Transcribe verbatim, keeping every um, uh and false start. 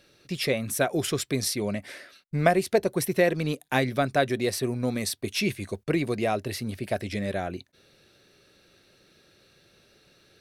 reticenza o sospensione. Ma rispetto a questi termini ha il vantaggio di essere un nome specifico, privo di altri significati generali.